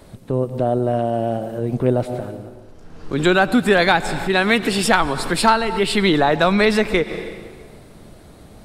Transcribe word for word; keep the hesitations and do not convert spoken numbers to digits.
dal, in quella stalla. Buongiorno a tutti ragazzi, finalmente ci siamo, speciale diecimila, è da un mese che